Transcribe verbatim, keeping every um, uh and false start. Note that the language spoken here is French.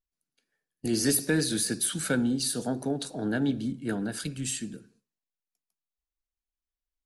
Les espèces de cette sous-famille se rencontrent en Namibie et en Afrique du Sud.